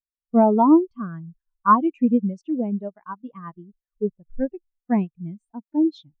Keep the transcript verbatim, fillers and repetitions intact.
For a long time, Ida treated Mister Wendover of the Abbey with the perfect frankness of friendship.